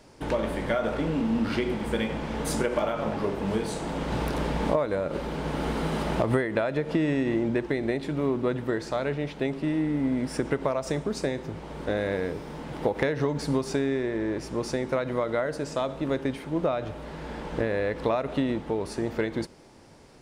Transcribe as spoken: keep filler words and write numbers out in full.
Qualificada, tem um jeito diferente de se preparar para um jogo como esse? Olha, a verdade é que independente do, do adversário, a gente tem que se preparar cem por cento. É, qualquer jogo, se você, se você entrar devagar, você sabe que vai ter dificuldade. É, é claro que pô, você enfrenta o